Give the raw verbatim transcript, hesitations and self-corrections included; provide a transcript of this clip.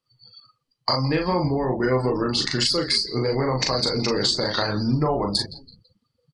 I'm never more aware of a room's acoustics than when I'm trying to enjoy a snack I have no intent.